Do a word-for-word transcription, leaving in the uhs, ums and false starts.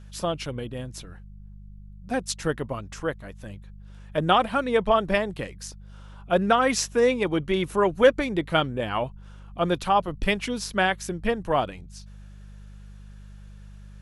Sancho made answer, "That's trick upon trick, I think, and not honey upon pancakes. A nice thing it would be for a whipping to come now, on the top of pinchers, smacks, and pin proddings."